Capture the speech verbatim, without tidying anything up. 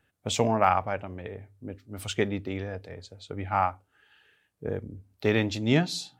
personer, der arbejder med, med, med forskellige dele af data. Så vi har øh, data engineers,